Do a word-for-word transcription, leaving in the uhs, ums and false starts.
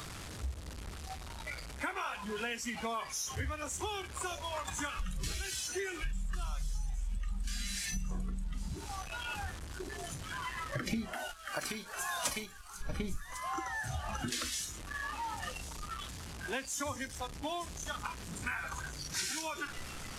Come on, you lazy dogs! We're gonna swarm some more junk! Let's steal this slug! Attack! Attack! Attack! Attack! Let's show him some more junk! You want to...